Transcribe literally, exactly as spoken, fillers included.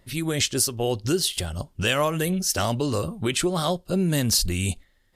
If you wish to support this channel, there are links down below which will help immensely.